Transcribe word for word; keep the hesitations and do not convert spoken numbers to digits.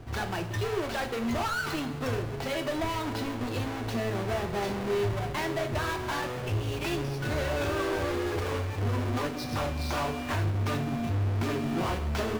Now my jewels are the naughty food. They belong to the Internal Revenue, and they got us eating stew. Too much salt, Southampton. You like the